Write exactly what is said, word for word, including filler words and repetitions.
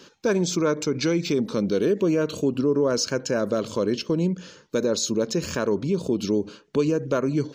در این صورت تا جایی که امکان داره باید خودرو رو از خط اول خارج کنیم و در صورت خرابی خودرو باید برای